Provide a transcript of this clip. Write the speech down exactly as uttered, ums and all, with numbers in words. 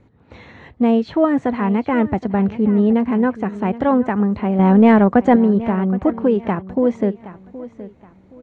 ในช่วงสถานการณ์ปัจจุบันคืนนี้นะคะนอกจากสายตรงจากเมืองไทยแล้วเนี่ยเราก็จะมีการพูดคุยกับผู้สื่อ